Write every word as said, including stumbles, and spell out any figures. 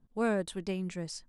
Words were dangerous.